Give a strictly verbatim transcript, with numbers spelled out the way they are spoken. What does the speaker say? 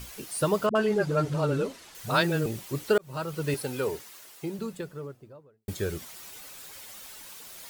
సమకాలీన గ్రంథాలలో ఆయనను ఉత్తర భారతదేశంలో హిందూ చక్రవర్తిగా వర్ణించారు.